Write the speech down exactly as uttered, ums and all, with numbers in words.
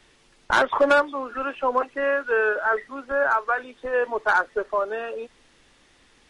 عرض کنم به حضور شما که از روز اولی که متاسفانه این